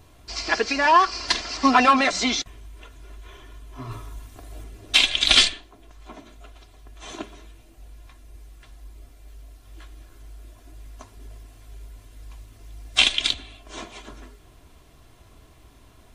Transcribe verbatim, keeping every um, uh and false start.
Un peu de pinard? Ah non, merci.